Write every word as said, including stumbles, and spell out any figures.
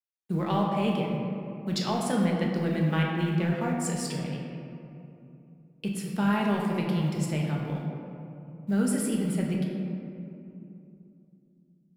who were all pagan, which also meant that the women might lead their hearts astray. It's vital for the king to stay humble. Moses even said the